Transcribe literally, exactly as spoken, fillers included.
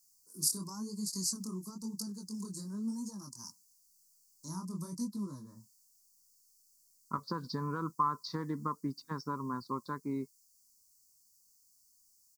उसके बाद एक स्टेशन पर रुका तो उतर के तुमको जनरल में नहीं जाना था, यहाँ पे बैठे क्यों रह गए? अब सर जनरल पाँच छह डिब्बा पीछे है सर, मैं सोचा कि